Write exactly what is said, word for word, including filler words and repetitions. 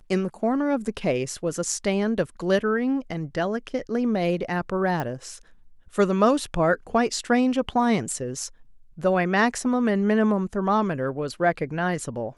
In the corner of the case was a stand of glittering and delicately made apparatus, for the most part quite strange appliances, though a maximum and minimum thermometer was recognizable.